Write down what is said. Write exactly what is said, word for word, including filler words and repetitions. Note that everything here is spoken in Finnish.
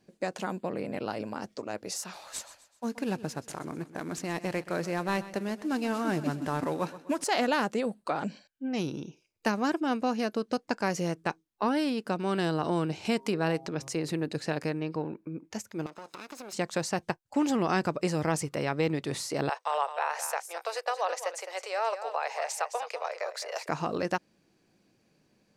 trampoliinilla ilman, että tulee pissahousuun. Oi, kylläpä sä oot saanut nyt tämmöisiä erikoisia väittämiä. Tämäkin on aivan tarua. Mutta se elää tiukkaan. Niin. Tämä varmaan pohjautuu totta kai siihen, että aika monella on heti välittömästi siinä synnytyksen jälkeen, niin kuin tästäkin meillä on puhuttu aikaisemmissa jaksoissa, että kun sulla on aika iso rasite ja venytys siellä alapäässä, niin on tosi tavallista, että siinä heti alkuvaiheessa onkin vaikeuksia ehkä hallita.